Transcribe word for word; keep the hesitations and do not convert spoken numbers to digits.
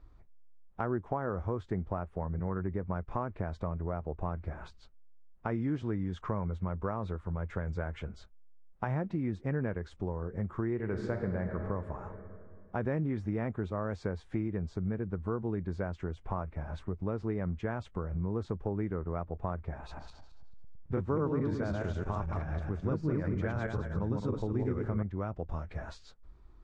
I require a hosting platform in order to get my podcast onto Apple Podcasts. I usually use Chrome as my browser for my transactions. I had to use Internet Explorer and created a second Anchor profile. I then used the Anchor's R S S feed and submitted the Verbally Disastrous podcast with Leslie M. Jasper and Melissa Polito to Apple Podcasts. The Verbally Disastrous podcast with Leslie M. Jasper and Melissa Polito coming to Apple Podcasts.